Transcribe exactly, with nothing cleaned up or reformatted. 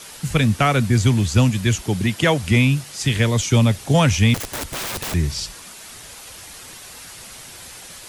enfrentar a desilusão de descobrir que alguém se relaciona com a gente desse.